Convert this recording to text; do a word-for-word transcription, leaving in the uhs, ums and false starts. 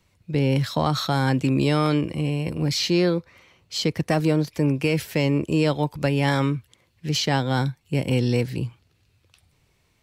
בכוח הדמיון, הוא השיר שכתב יונתן גפן, אי ירוק בים, ושרה יעל לוי.